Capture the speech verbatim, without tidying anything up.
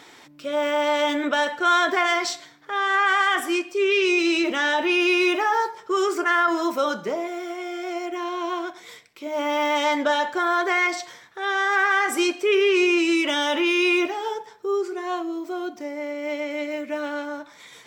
כן בקודש עשיתי רירת עוזרה ובודרה, כן בקודש עשיתי רירת עוזרה ובודרה.